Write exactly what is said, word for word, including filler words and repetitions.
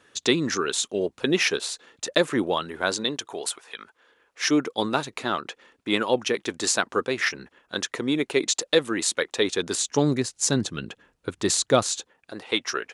dangerous or pernicious to everyone who has an intercourse with him, should on that account be an object of disapprobation, and communicate to every spectator the strongest sentiment of disgust and hatred.